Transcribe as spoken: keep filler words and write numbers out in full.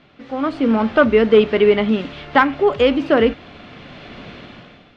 कौन मंतव्य दे पारे नहीं। तांको ए विषय